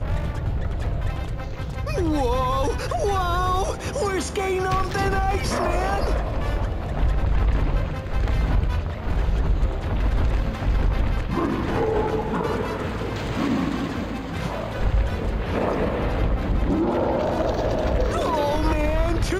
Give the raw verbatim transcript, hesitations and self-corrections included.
Whoa! Whoa! We're skating on thin ice, man! Oh, man! Too